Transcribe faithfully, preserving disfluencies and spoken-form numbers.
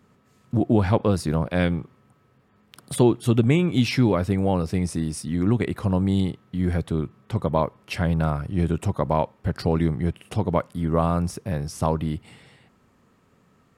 will, will help us, you know. And so, so the main issue, I think, one of the things is you look at economy, you have to talk about China, you have to talk about petroleum, you have to talk about Iran and Saudi.